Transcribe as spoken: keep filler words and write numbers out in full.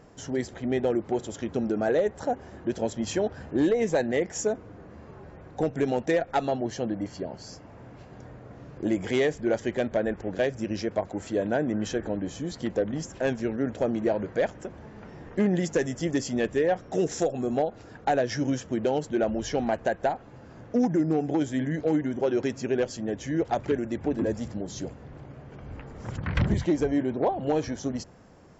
sous-exprimé dans le post-scriptum de ma lettre de transmission les annexes complémentaires à ma motion de défiance. Les griefs de l'African Panel Progress dirigé par Kofi Annan et Michel Candesus qui établissent un virgule trois milliard de pertes, une liste additive des signataires conformément à la jurisprudence de la motion Matata où de nombreux élus ont eu le droit de retirer leur signature après le dépôt de la dite motion. Puisqu'ils avaient eu le droit, moi je sollicite